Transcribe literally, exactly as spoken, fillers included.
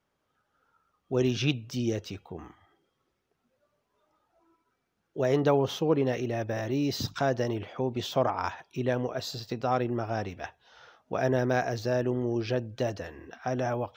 ولجديتكم. وعند وصولنا إلى باريس قادني الحو بسرعة إلى مؤسسة دار المغاربة، وأنا ما أزال مجددا على وقت